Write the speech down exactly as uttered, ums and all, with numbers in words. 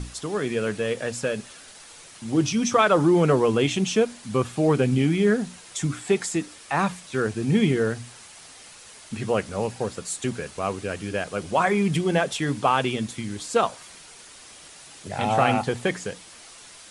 story the other day. I said, would you try to ruin a relationship before the new year to fix it after the new year? And people are like, no, of course, that's stupid. Why would I do that? Like, why are you doing that to your body and to yourself yeah. and trying to fix it?